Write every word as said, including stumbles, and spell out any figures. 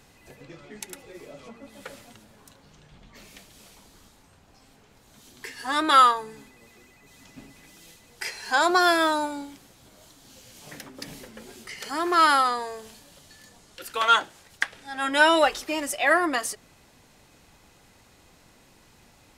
Come on. Come on. Come on. What's going on? I don't know. I keep getting this error message.